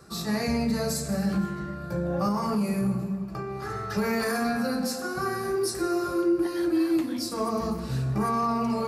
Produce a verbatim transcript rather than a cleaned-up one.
Change I spent on you. Where have the times gone? Maybe it's all wrong.